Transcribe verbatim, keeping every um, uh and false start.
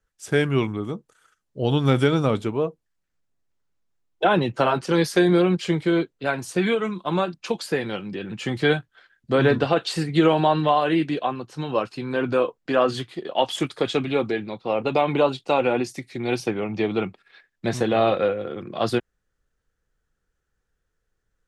Sevmiyorum dedin. Onun nedeni ne acaba? Yani Tarantino'yu sevmiyorum çünkü yani seviyorum ama çok sevmiyorum diyelim. Çünkü böyle Hmm. daha çizgi romanvari bir anlatımı var. Filmleri de birazcık absürt kaçabiliyor belli noktalarda. Ben birazcık daha realistik filmleri seviyorum diyebilirim. Hmm. Mesela e, az